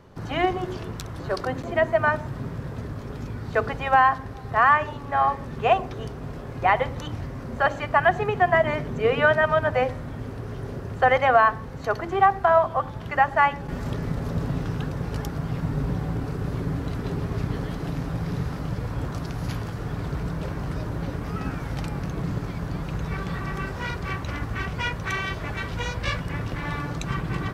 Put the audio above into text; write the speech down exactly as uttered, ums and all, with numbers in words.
じゅうにじ食事知らせます。食事は隊員の元気、やる気、そして楽しみとなる重要なものです。それでは食事ラッパをお聞きください。